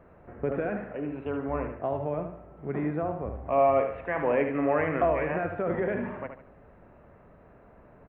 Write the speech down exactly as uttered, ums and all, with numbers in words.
What's that? I use this every morning. Olive oil? What do you use olive oil? Uh, scramble eggs in the morning. Oh, isn't that so good?